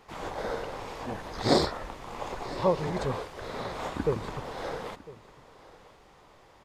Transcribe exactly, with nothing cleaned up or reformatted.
好的一种动作。